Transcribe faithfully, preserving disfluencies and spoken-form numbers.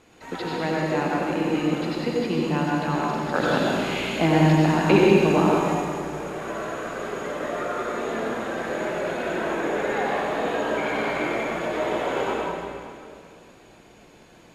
which is rented out for the evening, which is fifteen thousand dollars per person, and uh, eight people long.